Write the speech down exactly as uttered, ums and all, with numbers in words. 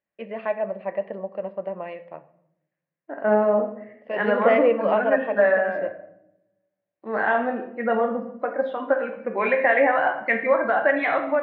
دي حاجة من الحاجات اللي ممكن اخدها معايا فعلا. اه. فدي انا برضو متهيألي في مو دماغ اغرب حاجة ممكن اشيلها. اعمل كده برضو. فاكره الشنطه اللي كنت بقول لك عليها بقى، كان في واحده تانية اكبر